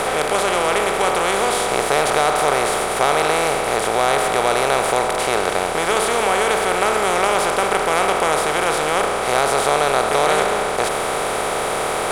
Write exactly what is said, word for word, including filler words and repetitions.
Mi esposo Jovalin y cuatro hijos. He thanks God for his family, his wife Jovalin and four children. Mis dos hijos mayores, Fernando y Meolava, se están preparando para servir al Señor. He has a son and a daughter.